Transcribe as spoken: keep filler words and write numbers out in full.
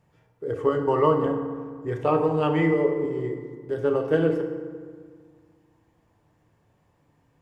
Fue en Bolonia y estaba con un amigo y desde el hotel